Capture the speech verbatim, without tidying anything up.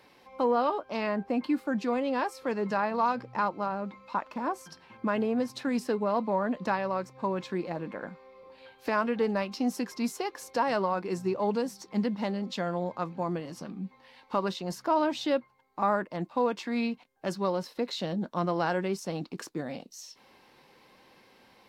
Hello, and thank you for joining us for the Dialogue Out Loud podcast. My name is Teresa Wellborn, Dialogue's poetry editor. Founded in nineteen sixty-six, Dialogue is the oldest independent journal of Mormonism, publishing scholarship, art, and poetry, as well as fiction on the Latter-day Saint experience.